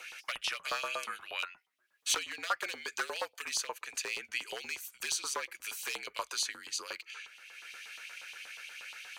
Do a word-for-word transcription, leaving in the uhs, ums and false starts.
by jumping to the third one. So you're not going to, they're all pretty self-contained. The only, this is like the thing about the series, like,